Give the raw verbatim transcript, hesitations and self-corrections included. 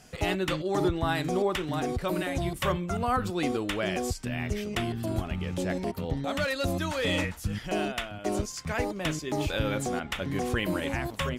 end of the northern line, northern line coming at you from largely the west, actually, if you want to get technical. I'm ready, let's do it! Uh, it's a Skype message. Oh, that's not a good frame rate. Half a frame